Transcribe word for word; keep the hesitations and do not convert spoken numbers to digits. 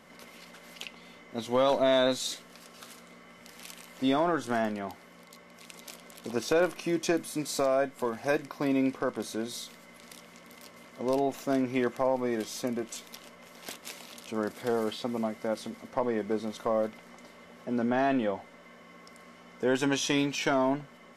as well as the owner's manual with a set of Q-tips inside for head cleaning purposes. A little thing here probably to send it to repair or something like that, some, probably a business card, and the manual. There's a machine shown.